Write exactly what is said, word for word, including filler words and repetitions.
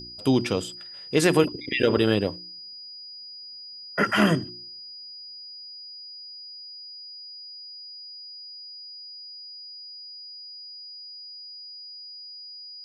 cartuchos. Ese fue el primero primero.